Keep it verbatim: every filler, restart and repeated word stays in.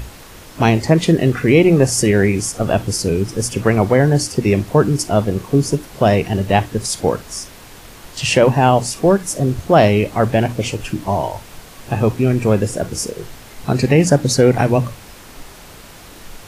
My intention in creating this series of episodes is to bring awareness to the importance of inclusive play and adaptive sports, to show how sports and play are beneficial to all. I hope you enjoy this episode. On today's episode, I welcome